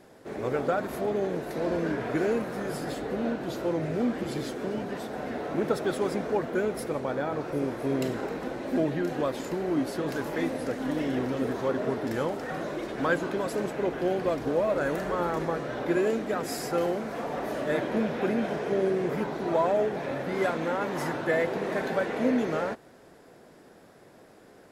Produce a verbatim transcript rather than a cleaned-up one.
Na verdade foram, foram grandes estudos, foram muitos estudos, muitas pessoas importantes trabalharam com, com, com o Rio Iguaçu e seus efeitos aqui em União da Vitória e Porto União, mas o que nós estamos propondo agora é uma, uma grande ação é, cumprindo com um ritual de análise técnica que vai culminar